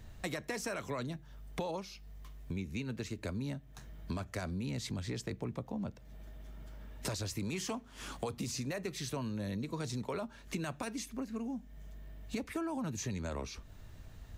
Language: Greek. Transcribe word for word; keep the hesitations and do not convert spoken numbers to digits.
για τέσσερα χρόνια, πώς, μη δίνοντας και καμία, μα καμία σημασία στα υπόλοιπα κόμματα. Θα σας θυμίσω ότι η συνέντευξη στον Νίκο Χατζηνικολάου την απάντηση του Πρωθυπουργού. Για ποιο λόγο να τους ενημερώσω?